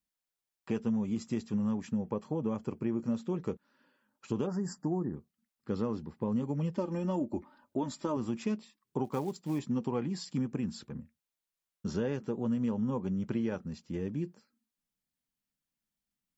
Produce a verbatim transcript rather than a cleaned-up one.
К этому естественно-научному подходу автор привык настолько, что даже историю, казалось бы, вполне гуманитарную науку, он стал изучать, руководствуясь натуралистскими принципами. За это он имел много неприятностей и обид.